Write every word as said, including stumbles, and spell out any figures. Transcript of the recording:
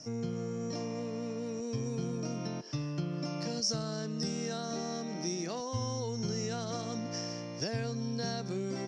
'Cause I'm the um, the only um, there'll never